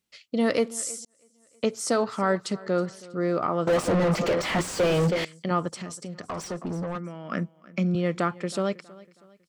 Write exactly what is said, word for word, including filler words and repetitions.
You know, it's it's so hard to go through all of this and then to get testing and all the testing to also be normal and and you know doctors are like